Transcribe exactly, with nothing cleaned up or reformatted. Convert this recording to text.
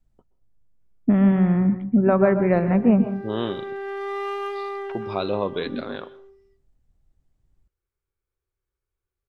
হুম। Blogger বিড়াল নাকি? হুম। খুব ভালো হবে এটা।